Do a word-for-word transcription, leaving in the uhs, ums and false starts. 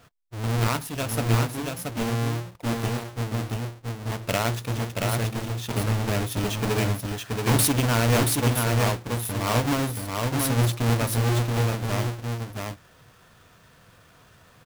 Ah, você já sabia, você já sabia. Na prática, de prática, a gente chega no lugar de escrever, de escrever. Vamos seguir na área, vamos seguir na área profissional, mas, mas, mas, que inovação, de que inovação.